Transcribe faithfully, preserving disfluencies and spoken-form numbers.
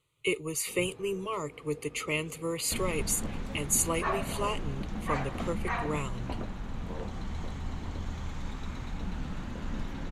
It was faintly marked with the transverse stripes and slightly flattened from the perfect round.